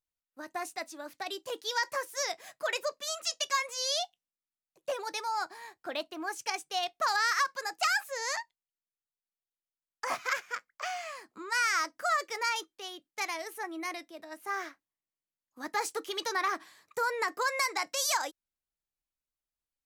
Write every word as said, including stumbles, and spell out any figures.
私たちは二人、敵は多数。これぞピンチって感じ？でもでも、これってもしかしてパワーアップのチャンス？まあ、怖くないって言ったら嘘になるけどさ。私と君となら、どんな困難だってよ